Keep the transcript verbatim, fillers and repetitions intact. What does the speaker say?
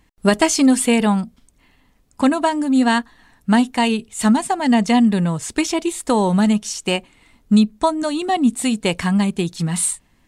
私の正論。この番組は毎回様々なジャンルのスペシャリストをお招きして日本の今について考えていきます。